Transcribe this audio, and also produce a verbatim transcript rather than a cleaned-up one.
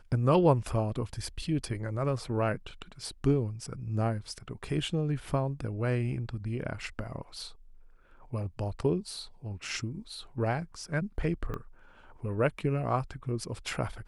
and no one thought of disputing another's right to the spoons and knives that occasionally found their way into the ash barrels, while bottles, old shoes, rags, and paper were regular articles of traffic.